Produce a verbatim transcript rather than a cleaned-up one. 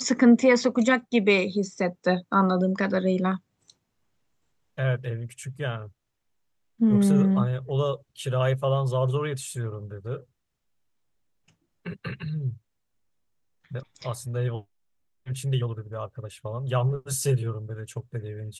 sıkıntıya sokacak gibi hissetti anladığım kadarıyla. Evet, evi küçük yani. Yoksa Hmm. hani o da kirayı falan zar zor yetiştiriyorum dedi. Ve aslında ev için de iyi olur dedi bir arkadaş falan. Yalnız hissediyorum dedi çok dedi evin içinde.